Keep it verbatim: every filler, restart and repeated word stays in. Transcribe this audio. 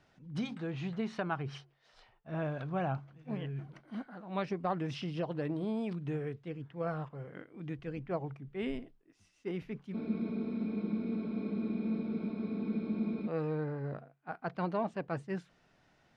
dit de Judée-Samarie. Euh, voilà. Oui. Euh... Alors moi, je parle de Cisjordanie ou de territoires euh, ou de territoires occupés. C'est effectivement euh, a, a tendance à passer